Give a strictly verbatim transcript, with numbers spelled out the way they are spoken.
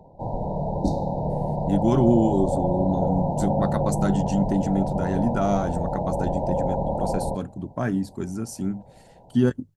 rigoroso, uma, uma capacidade de entendimento da realidade, uma capacidade de entendimento do processo histórico do país, coisas assim, que